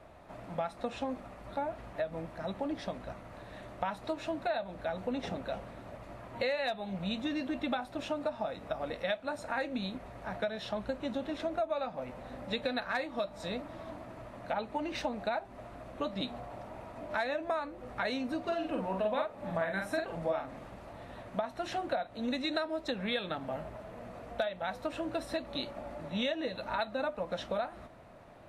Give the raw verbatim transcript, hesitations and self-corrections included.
বাস্তব সংখ্যা এবং কাল্পনিক সংখ্যা। বাস্তব সংখ্যা এবং কাল্পনিক সংখ্যা, এ এবং বি যদি দুইটি বাস্তব সংখ্যা হয় তাহলে এ প্লাস আই বি আকারের সংখ্যাকে জটিল সংখ্যা বলা হয়, যেখানে আই হচ্ছে কাল্পনিক সংখ্যার প্রতীক। আই এর মান I is equal to root over minus এর ওয়ান। বাস্তব সংখ্যার ইংরেজি নাম হচ্ছে রিয়েল নাম্বার। তাই বাস্তব সংখ্যার সেটকে রিয়েল এর আর দ্বারা প্রকাশ করা